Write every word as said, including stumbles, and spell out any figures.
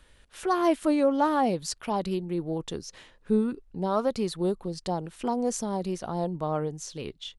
"Fly for your lives!" cried Henry Waters, who, now that his work was done, flung aside his iron bar and sledge.